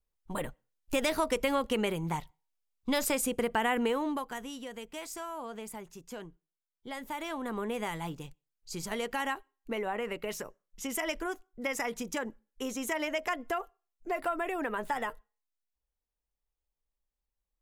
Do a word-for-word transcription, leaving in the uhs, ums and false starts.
Bueno, te dejo que tengo que merendar. No sé si prepararme un bocadillo de queso o de salchichón. Lanzaré una moneda al aire. Si sale cara, me lo haré de queso. Si sale cruz, de salchichón. Y si sale de canto, me comeré una manzana.